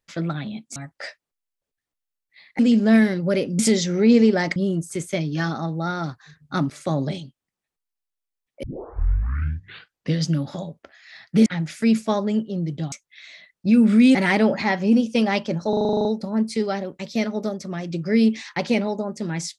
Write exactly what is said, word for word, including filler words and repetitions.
self-reliance. Really learn what it is really like means to say, Ya Allah, I'm falling. There's no hope. This, I'm free falling in the dark. You read, and I don't have anything I can hold on to. I don't, I can't hold on to my degree. I can't hold on to my